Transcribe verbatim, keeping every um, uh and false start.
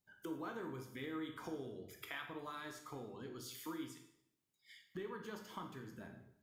The weather was very cold, capitalized cold. It was freezing. They were just hunters then.